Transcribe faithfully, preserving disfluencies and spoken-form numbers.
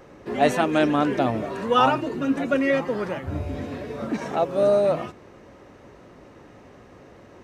ऐसा मैं मानता हूँ। दोबारा मुख्यमंत्री बनेगा तो हो जाएगा। अब